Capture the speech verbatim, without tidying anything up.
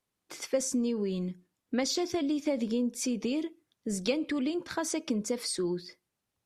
Tfassniwin, maca tallit-a deg i nettidir, zgant ulint xas akken d tafsut.